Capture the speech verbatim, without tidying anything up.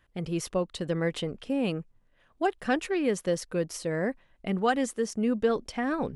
And he spoke to the merchant king, "What country is this, good sir, and what is this new-built town?"